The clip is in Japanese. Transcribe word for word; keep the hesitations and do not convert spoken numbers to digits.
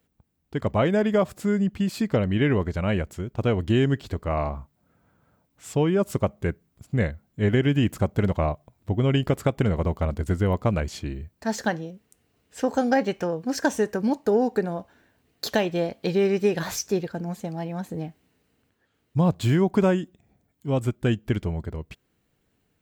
というかバイナリが普通に ピーシー から見れるわけじゃないやつ、例えばゲーム機とかそういうやつとかってね エルエルディー 使ってるのか僕のリンカー使ってるのかどうかなんて全然わかんないし、確かにそう考えるともしかするともっと多くの機械で エルエルディー が走っている可能性もありますね。まあじゅうおくだいは絶対いってると思うけど、